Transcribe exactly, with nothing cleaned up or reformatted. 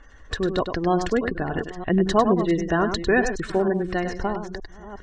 to a doctor last week about it, and he told me that it is bound to burst before many days passed.